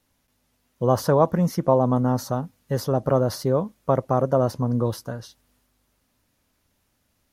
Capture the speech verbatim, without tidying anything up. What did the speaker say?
La seva principal amenaça és la predació per part de les mangostes.